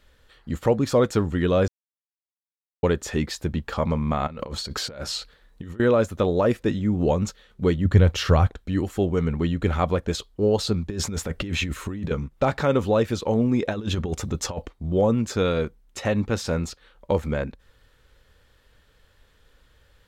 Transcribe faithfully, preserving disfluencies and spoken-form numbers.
You've probably started to realize what it takes to become a man of success. You've realized that the life that you want, where you can attract beautiful women, where you can have like this awesome business that gives you freedom, that kind of life is only eligible to the top one to ten percent of men.